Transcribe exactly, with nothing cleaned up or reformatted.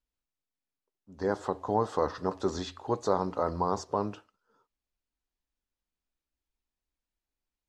Der Verkäufer schnappte sich kurzerhand ein Maßband